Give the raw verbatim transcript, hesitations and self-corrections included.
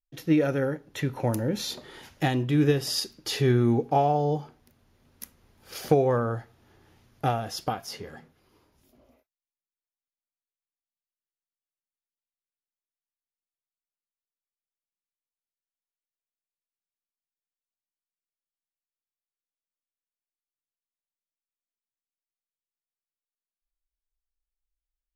to the other two corners and do this to all four uh, spots here.